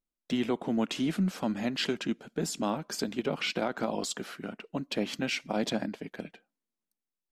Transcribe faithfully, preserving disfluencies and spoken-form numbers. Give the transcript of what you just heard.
Die Lokomotiven vom Henschel-Typ Bismarck sind jedoch stärker ausgeführt und technisch weiterentwickelt.